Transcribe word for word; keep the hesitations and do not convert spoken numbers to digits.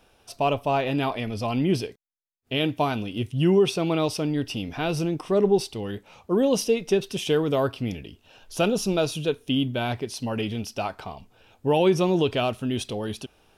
Spotify, and now Amazon Music. And finally, if you or someone else on your team has an incredible story or real estate tips to share with our community, send us a message at feedback at smart agents dot com. We're always on the lookout for new stories to